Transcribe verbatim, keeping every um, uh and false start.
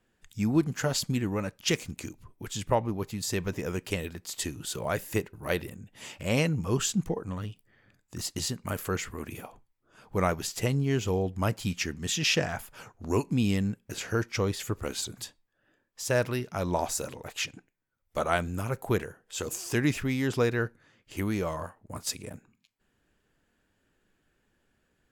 You wouldn't trust me to run a chicken coop, which is probably what you'd say about the other candidates too, so I fit right in. And most importantly, this isn't my first rodeo. When I was ten years old, my teacher, Missus Schaff, wrote me in as her choice for president. Sadly, I lost that election. But I'm not a quitter, so thirty-three years later, here we are once again.